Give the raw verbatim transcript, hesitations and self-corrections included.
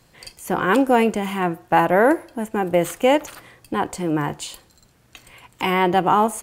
So I'm going to have butter with my biscuit, not too much. And I've also